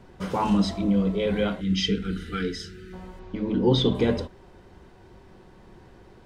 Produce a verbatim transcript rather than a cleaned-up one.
farmers in your area and share advice. You will also get